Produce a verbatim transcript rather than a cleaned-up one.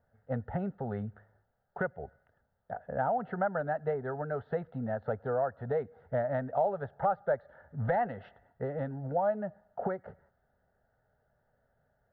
and painfully crippled. Now, I want you to remember in that day there were no safety nets like there are today. And all of his prospects vanished in one quick